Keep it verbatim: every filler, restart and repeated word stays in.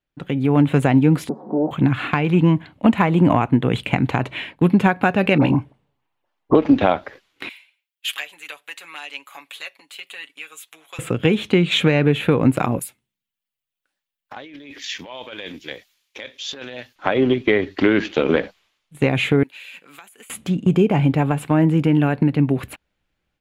Region für sein jüngstes Buch nach Heiligen und heiligen Orten durchkämmt hat. Guten Tag, Pater Gemming. Guten Tag. Sprechen Sie doch bitte mal den kompletten Titel Ihres Buches richtig schwäbisch für uns aus. Heiliges Schwaberländle, Käpsele, heilige Klösterle. Sehr schön. Was ist die Idee dahinter? Was wollen Sie den Leuten mit dem Buch zeigen?